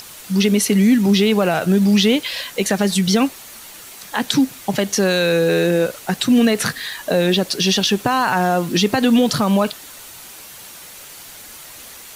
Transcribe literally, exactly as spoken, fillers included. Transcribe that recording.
bouger mes cellules, bouger, voilà, me bouger et que ça fasse du bien à tout, en fait, euh, à tout mon être. Euh, je cherche pas à, j'ai pas de montre, hein, moi.